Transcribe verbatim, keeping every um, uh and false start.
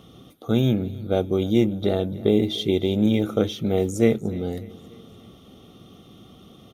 پایین و با یه جعبه شیرینی خوشمزه اومد.